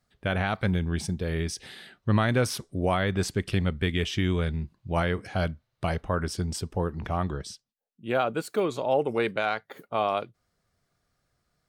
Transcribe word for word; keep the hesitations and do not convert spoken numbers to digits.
that happened in recent days. Remind us why this became a big issue and why it had bipartisan support in Congress. Yeah, this goes all the way back uh,